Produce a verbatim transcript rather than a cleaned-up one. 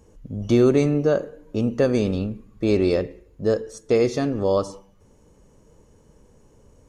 During the intervening period, the station was